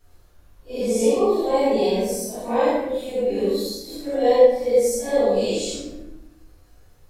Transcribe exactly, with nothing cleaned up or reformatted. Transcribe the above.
It is able to finance a crime he abused to prevent his elongation.